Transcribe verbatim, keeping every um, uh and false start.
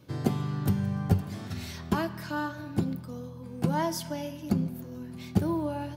Our common goal was waiting for the world